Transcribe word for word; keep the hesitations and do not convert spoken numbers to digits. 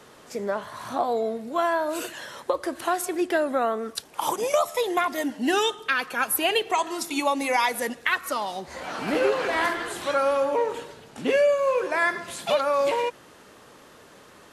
In the whole world. What could possibly go wrong? Oh, nothing, madam. No, I can't see any problems for you on the horizon at all. New lamps for old. New lamps for old.